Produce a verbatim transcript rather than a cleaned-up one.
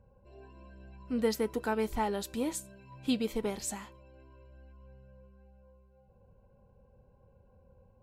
desde tu cabeza a los pies y viceversa.